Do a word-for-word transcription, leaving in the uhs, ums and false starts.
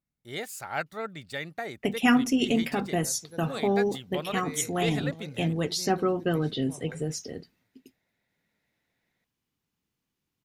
The county encompassed the whole the count's land in which several villages existed.